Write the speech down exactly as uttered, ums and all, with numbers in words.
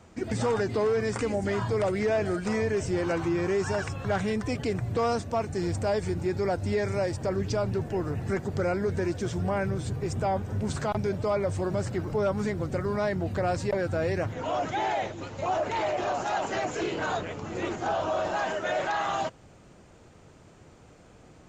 Y sobre todo en este momento la vida de los líderes y de las lideresas, la gente que en todas partes está defendiendo la tierra, está luchando por recuperar los derechos humanos, está buscando en todas las formas que podamos encontrar una democracia verdadera. ¿Por qué? ¿Por qué nos asesinan? Si somos la esperanza.